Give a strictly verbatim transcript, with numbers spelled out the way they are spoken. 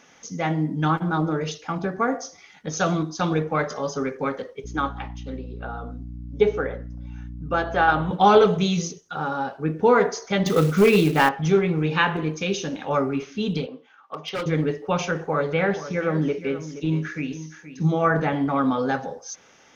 than non-malnourished counterparts. Some some reports also report that it's not actually um, different. But um, all of these uh, reports tend to agree that during rehabilitation or refeeding of children with kwashiorkor, their serum lipids increase to more than normal levels.